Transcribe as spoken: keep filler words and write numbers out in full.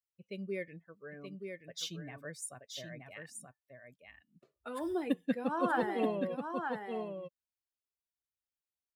anything weird in her room. Anything weird in but her she room, never slept but there she again. Never slept there again. Oh my god! God.